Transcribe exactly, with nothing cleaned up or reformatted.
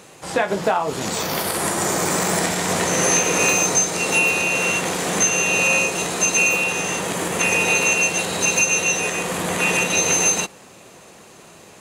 seven thousandths.